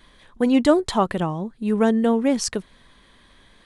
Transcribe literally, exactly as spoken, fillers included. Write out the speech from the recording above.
When you don't talk at all, you run no risk of